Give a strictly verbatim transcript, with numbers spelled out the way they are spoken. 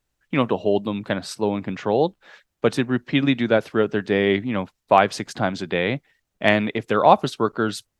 you know, to hold them kind of slow and controlled, but to repeatedly do that throughout their day, you know, five, six times a day. And if they're office workers,